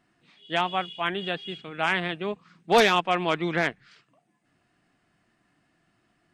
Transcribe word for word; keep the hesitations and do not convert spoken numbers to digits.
यहाँ पर पानी जैसी सुविधाएं हैं जो वो यहाँ पर मौजूद हैं।